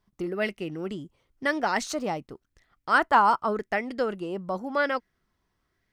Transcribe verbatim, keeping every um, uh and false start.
ತಿಳುವಳಿಕೆ ನೋಡಿ ನಂಗ್ ಆಶ್ಚರ್ಯ ಆಯ್ತು. ಆತ ಅವ್ರ್ ತಂಡದೋರ್ಗೆ ಬಹುಮಾನ